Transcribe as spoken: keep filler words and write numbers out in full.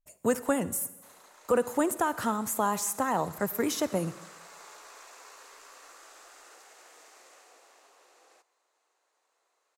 with Quince. Go to quince.com slash style for free shipping.